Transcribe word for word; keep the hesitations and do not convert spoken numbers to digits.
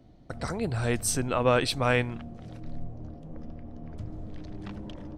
Vergangenheit sind, aber ich meine...